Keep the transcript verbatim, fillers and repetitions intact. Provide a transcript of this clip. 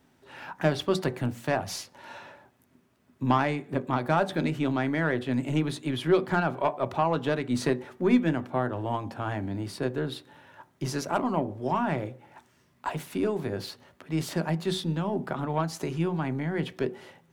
I was supposed to confess my that my God's going to heal my marriage. And, and he was he was real kind of apologetic. He said, we've been apart a long time. And he said, there's, he says, I don't know why I feel this. But he said, I just know God wants to heal my marriage. But